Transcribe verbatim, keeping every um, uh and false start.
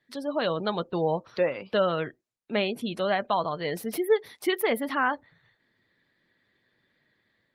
就是会有那么多对的媒体都在报道这件事。其实其实这也是他